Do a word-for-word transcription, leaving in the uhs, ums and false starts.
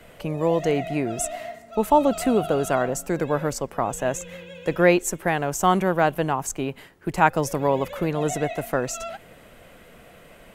role debuts. We'll follow two of those artists through the rehearsal process. The great soprano Sondra Radvanovsky, who tackles the role of Queen Elizabeth the First,